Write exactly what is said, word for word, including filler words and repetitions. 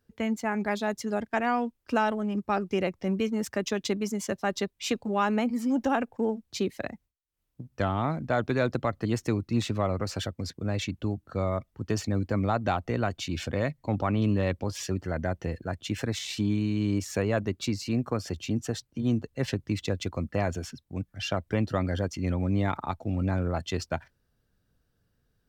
atenția angajaților care au clar un impact direct în business, căci orice business se face și cu oameni, nu doar cu cifre. Da, dar pe de altă parte este util și valoros, așa cum spuneai și tu, că putem să ne uităm la date, la cifre. Companiile pot să se uite la date, la cifre și să ia decizii în consecință, știind efectiv ceea ce contează, să spun așa, pentru angajații din România acum în anul acesta.